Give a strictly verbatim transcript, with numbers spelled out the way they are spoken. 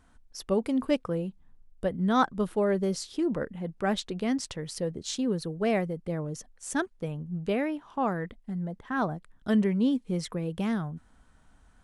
spoken quickly, but not before this Hubert had brushed against her so that she was aware that there was something very hard and metallic underneath his grey gown.